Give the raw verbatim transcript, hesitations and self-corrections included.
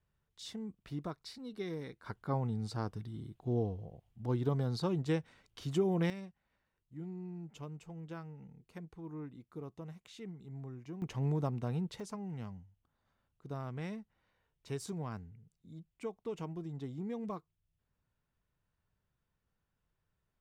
친, 비박 친이계 가까운 인사들이고 뭐 이러면서 이제 기존의 윤 전 총장 캠프를 이끌었던 핵심 인물 중 정무 담당인 최성령, 그 다음에 재승환, 이쪽도 전부 이제 이명박